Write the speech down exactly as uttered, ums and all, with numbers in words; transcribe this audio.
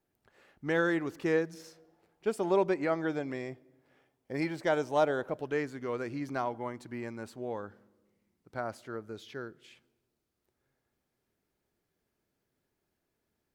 married with kids, just a little bit younger than me, and he just got his letter a couple days ago that he's now going to be in this war, the pastor of this church.